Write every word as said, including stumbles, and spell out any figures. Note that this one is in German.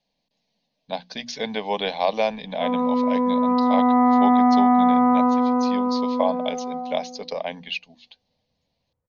Nach Kriegsende wurde Harlan in einem auf eigenen Antrag vorgezogenen Entnazifizierungsverfahren als Entlasteter eingestuft.